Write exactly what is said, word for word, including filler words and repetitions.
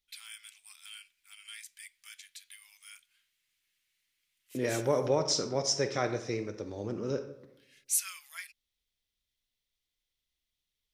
time and a lot, on, on a nice big budget to do all that. Yeah, what what's what's the kind of theme at the moment with it? So